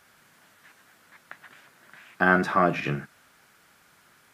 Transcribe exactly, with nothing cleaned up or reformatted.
and hydrogen.